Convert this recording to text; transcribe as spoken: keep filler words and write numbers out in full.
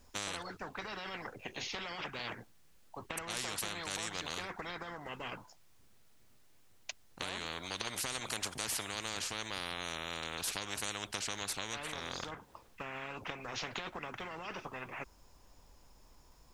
انا وانت وكده دايما الشله واحده يعني. كنت انا وانت ايوه فاهم وسامي وبابجي تقريبا اه. وكده، كلنا دايما مع بعض. فاهم. ايوه الموضوع فعلا ما كانش متقسم، لو انا شويه مع اصحابي فعلا وانت شويه مع اصحابك ف. ايوه بالظبط. فكان عشان كده كنا على طول مع بعض، فكان